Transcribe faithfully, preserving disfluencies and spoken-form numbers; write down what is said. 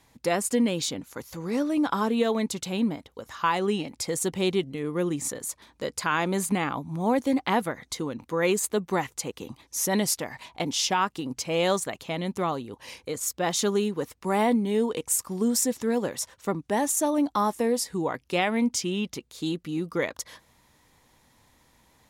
Destination for thrilling audio entertainment with highly anticipated new releases. The time is now more than ever to embrace the breathtaking, sinister, and shocking tales that can enthrall you, especially with brand new exclusive thrillers from best-selling authors who are guaranteed to keep you gripped.